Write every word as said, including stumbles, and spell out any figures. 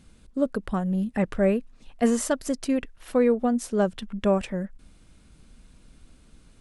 Look upon me, I pray, as a substitute for your once loved daughter.